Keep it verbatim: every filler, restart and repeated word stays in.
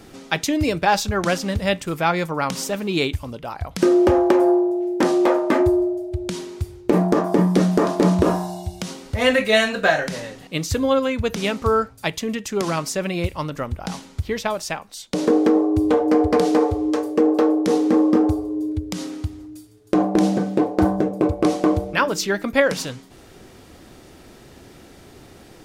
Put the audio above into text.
I tuned the Ambassador resonant head to a value of around seventy-eight on the dial. And again, the batter head. And similarly with the Emperor, I tuned it to around seventy-eight on the drum dial. Here's how it sounds. Now let's hear a comparison.